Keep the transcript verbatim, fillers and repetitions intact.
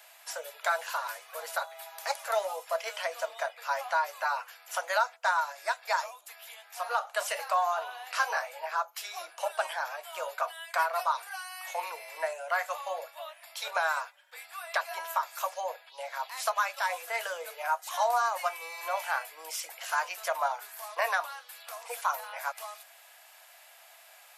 เสริมการขายบริษัทแอคโครประเทศไทยจำกัดภายใต้ตาสัญลักษณ์ตายักษ์ใหญ่สำหรับเกษตรกรท่านไหนนะครับที่พบปัญหาเกี่ยวกับการระบาดของหนูในไร่ข้าวโพดที่มากัดกินฝักข้าวโพดนะครับสบายใจได้เลยนะครับเพราะว่าวันนี้น้องหานมีสินค้าที่จะมาแนะนำให้ฟังนะครับ